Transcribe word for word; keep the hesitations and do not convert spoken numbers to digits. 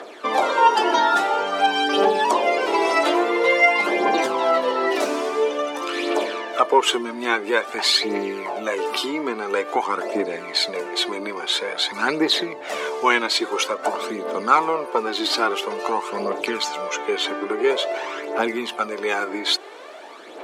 Απόψε με μια διάθεση λαϊκή, με ένα λαϊκό χαρακτήρα η σημερινή μας συνάντηση. Ο ένας ήχος θα ακολουθεί τον άλλον. Πανταζής Τσάρας στο μικρόφωνο και στις μουσικές επιλογές. Αργίνης Παντελιάδης